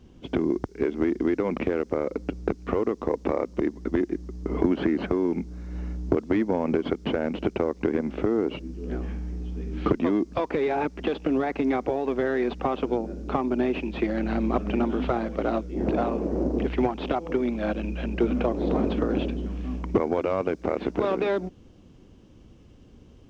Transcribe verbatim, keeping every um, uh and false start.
to is we, we don't care about the protocol part, we, we, who sees whom. What we want is a chance to talk to him first. Yeah. Could you? Okay, I've just been racking up all the various possible combinations here, and I'm up to number five, but I'll, I'll if you want, stop doing that and, and do the talk lines first. Well, what are they possibilities? Well, they're